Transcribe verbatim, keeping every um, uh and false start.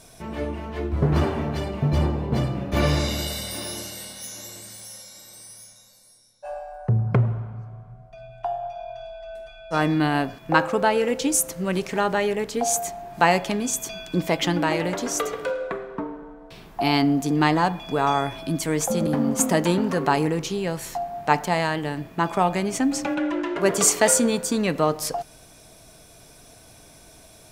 I'm a macrobiologist, molecular biologist, biochemist, infection biologist. And in my lab, we are interested in studying the biology of bacterial uh, macroorganisms. What is fascinating about